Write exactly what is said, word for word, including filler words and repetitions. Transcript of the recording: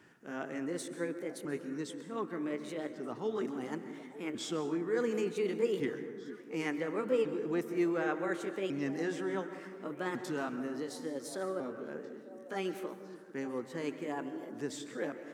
Uh, and this group that's making this pilgrimage uh, to the Holy Land, and so we really need you to be here. And uh, we'll be with you uh, worshiping in Israel, but um, just uh, so uh, thankful to be able to take um, this trip.